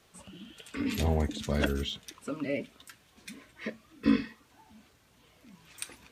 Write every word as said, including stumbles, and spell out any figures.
I don't like spiders. Someday.